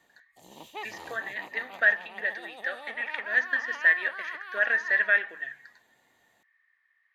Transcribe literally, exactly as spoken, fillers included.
Dispone de un parking gratuito en el que no es necesario efectuar reserva alguna.